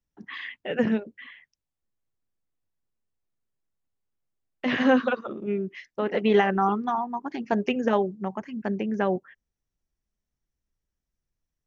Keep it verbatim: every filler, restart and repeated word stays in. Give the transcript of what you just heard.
Ừ. Ừm, rồi tại vì là nó nó nó có thành phần tinh dầu, nó có thành phần tinh dầu.